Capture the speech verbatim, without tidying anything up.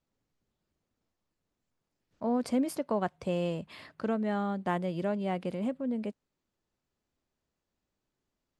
어, 재밌을 것 같아. 그러면 나는 이런 이야기를 해보는 게